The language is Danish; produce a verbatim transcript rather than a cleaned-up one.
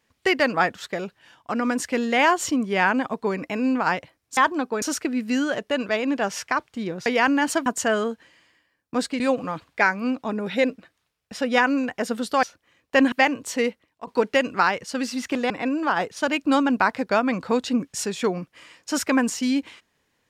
Det er den vej, du skal. Og når man skal lære sin hjerne at gå en anden vej, hjernen at gå ind, så skal vi vide, at den vane, der er skabt i os, og hjernen er så har taget måske millioner gange at nå hen. Så hjernen, altså forstår den er vant til at gå den vej. Så hvis vi skal lære en anden vej, så er det ikke noget, man bare kan gøre med en coaching-session. Så skal man sige,